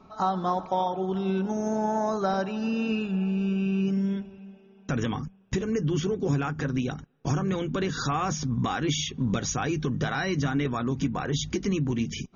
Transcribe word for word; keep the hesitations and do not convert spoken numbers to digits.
तर्जमा, फिर हमने दूसरों को हलाक कर दिया और हमने उन पर एक खास बारिश बरसाई तो डराए जाने वालों की बारिश कितनी बुरी थी।